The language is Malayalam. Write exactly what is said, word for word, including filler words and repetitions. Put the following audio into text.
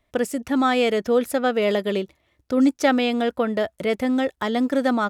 പ്രസിദ്ധമായ രഥോത്സവ വേളകളിൽ തുണിച്ചമയങ്ങൾ കൊണ്ട് രഥങ്ങൾ അലങ്കൃതമാ